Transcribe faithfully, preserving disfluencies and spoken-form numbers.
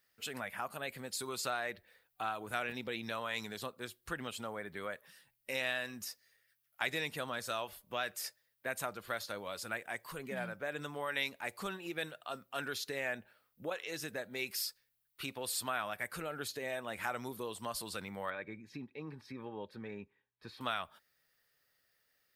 like, how can I commit suicide uh, without anybody knowing? And there's no, there's pretty much no way to do it. And I didn't kill myself, but that's how depressed I was. And I, I couldn't get mm-hmm. out of bed in the morning. I couldn't even um, understand what is it that makes people smile. Like I couldn't understand like how to move those muscles anymore. Like it seemed inconceivable to me to smile.